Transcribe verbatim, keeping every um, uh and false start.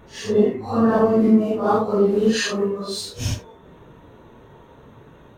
ko nabo nyine bakora ibishoboye